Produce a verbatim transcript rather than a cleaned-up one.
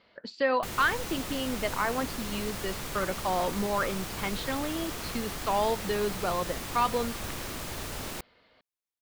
So I'm thinking that I want to use this protocol more intentionally to solve those relevant problems